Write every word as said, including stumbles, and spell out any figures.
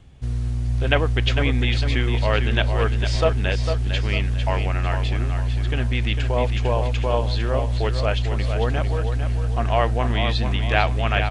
The network between these two are the network, the subnets between R one and R two. It's going to be the twelve twelve twelve zero forward slash twenty-four network. On R one we're using the D A T one I P